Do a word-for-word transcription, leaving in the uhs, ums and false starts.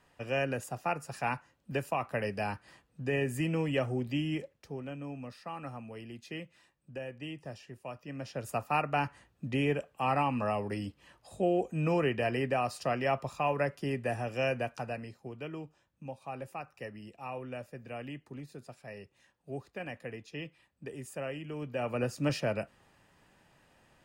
غل سفر څخه دفاع کړې ده. د زینو يهودي ټولنو مشرانو هم ویلي چې د دې تشریفاتي مشر سفر به ډیر آرام راوړي، خو نورې ډلې د استرالیا په خاوره کې د هغه د قدمي خودلو مخالفت کوي او له فدرالي پولیسو څخه غوښتنه کړې چې د اسرائیلو د ولسمشر